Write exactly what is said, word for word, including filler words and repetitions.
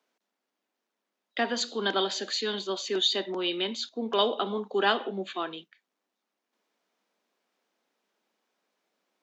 Cadascuna de les seccions dels seus set moviments conclou amb un coral homofònic.